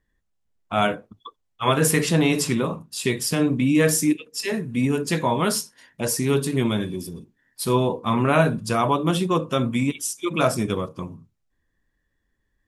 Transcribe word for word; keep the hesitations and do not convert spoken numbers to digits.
আর আমাদের সেকশন এ ছিল, section B আর C হচ্ছে, বি হচ্ছে কমার্স আর সি হচ্ছে হিউম্যানিটিজম। সো আমরা যা বদমাশি করতাম, বি আর সিও ক্লাস নিতে পারতাম।